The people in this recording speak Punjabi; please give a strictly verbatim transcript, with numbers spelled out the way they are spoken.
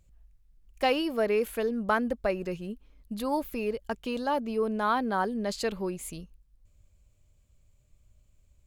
ਕਈ ਵਰ੍ਹੇ ਫ਼ਿਲਮ ਬੰਦ ਪਈ ਰਹੀ, ਜੋ ਫੇਰ ਅਕੇਲਾ ਦਿਓ ਨਾਂ ਨਾਲ ਨਸ਼ਰ ਹੋਈ ਸੀ.